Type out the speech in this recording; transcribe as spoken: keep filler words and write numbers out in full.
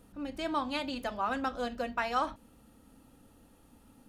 ทำไมเจ๊มองแง่ดีจังวะมันบังเอิญเกินไปเหรอ